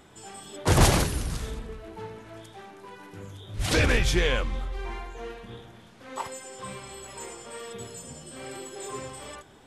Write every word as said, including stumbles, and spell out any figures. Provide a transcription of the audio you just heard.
Finish him!